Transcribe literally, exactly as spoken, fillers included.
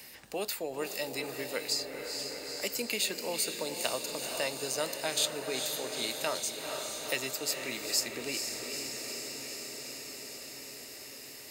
both forward and in reverse. I think I should also point out how the tank doesn't actually weigh forty-eight tons, as it was previously believed.